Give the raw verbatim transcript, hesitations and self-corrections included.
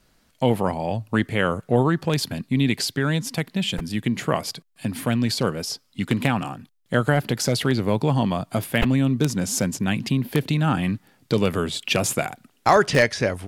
Overhaul, repair, or replacement, you need experienced technicians you can trust and friendly service you can count on. Aircraft Accessories of Oklahoma, a family-owned business since nineteen fifty-nine, delivers just that. Our techs have